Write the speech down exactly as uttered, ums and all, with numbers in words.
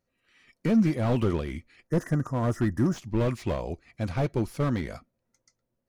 In the elderly, it can cause reduced blood flow and hypothermia.